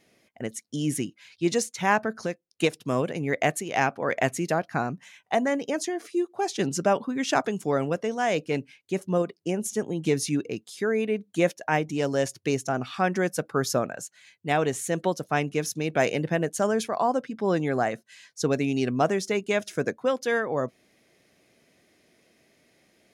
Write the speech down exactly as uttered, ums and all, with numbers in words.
And it's easy. You just tap or click gift mode in your Etsy app or etsy dot com, and then answer a few questions about who you're shopping for and what they like. And gift mode instantly gives you a curated gift idea list based on hundreds of personas. Now it is simple to find gifts made by independent sellers for all the people in your life. So whether you need a Mother's Day gift for the quilter or a